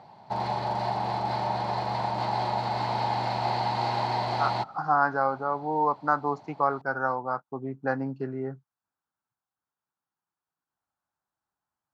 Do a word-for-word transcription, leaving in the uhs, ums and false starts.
हाँ हाँ, जाओ जाओ, वो अपना दोस्त ही कॉल कर रहा होगा आपको भी प्लानिंग के लिए।